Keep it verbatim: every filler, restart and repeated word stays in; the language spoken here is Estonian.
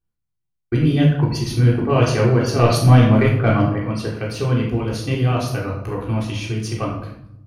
kui nii jätkub, siis möödub Aasia U S A-st maailma rikkaimate kontsentratsiooni poolest nelja aastaga, prognoosis Šveitsi pank.